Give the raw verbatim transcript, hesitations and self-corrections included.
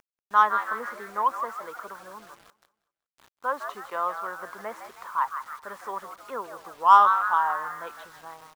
Neither Felicity nor Cecily could have warned them. Those two girls were of a domestic type, but assorted ill with the wildfire in nature's veins.